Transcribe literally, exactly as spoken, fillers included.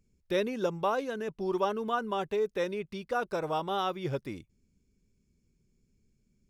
તેની લંબાઈ અને પૂર્વાનુમાન માટે તેની ટીકા કરવામાં આવી હતી.